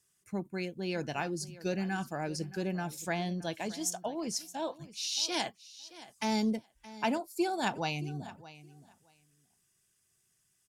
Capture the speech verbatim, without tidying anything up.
appropriately or that I was good enough or I was a good enough friend. Like I just always felt like shit. And I don't feel that way anymore.